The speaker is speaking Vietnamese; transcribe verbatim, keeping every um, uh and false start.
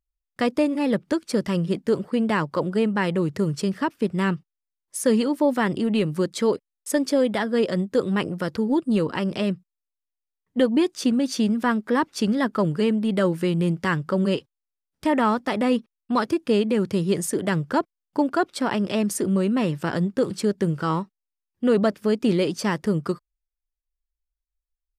Cái tên ngay lập tức trở thành hiện tượng khuynh đảo cộng game bài đổi thưởng trên khắp Việt Nam. Sở hữu vô vàn ưu điểm vượt trội, sân chơi đã gây ấn tượng mạnh và thu hút nhiều anh em. Được biết chín mươi chín Vang Club chính là cổng game đi đầu về nền tảng công nghệ. Theo đó tại đây, mọi thiết kế đều thể hiện sự đẳng cấp, cung cấp cho anh em sự mới mẻ và ấn tượng chưa từng có. Nổi bật với tỷ lệ trả thưởng cực